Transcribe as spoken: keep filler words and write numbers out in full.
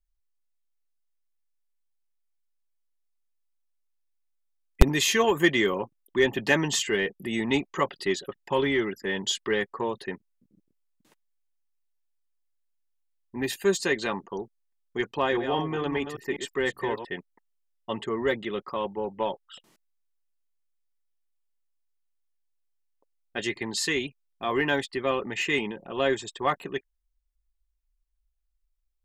In this short video, we aim to demonstrate the unique properties of polyurethane spray coating. In this first example, we apply a one millimeter thick spray coating onto a regular cardboard box. As you can see, our in-house developed machine allows us to accurately